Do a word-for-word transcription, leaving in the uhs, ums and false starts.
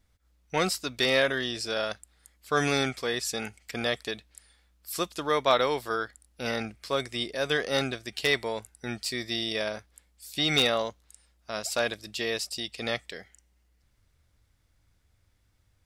Once the battery's uh, firmly in place and connected, flip the robot over and plug the other end of the cable into the uh, female uh, side of the J S T connector.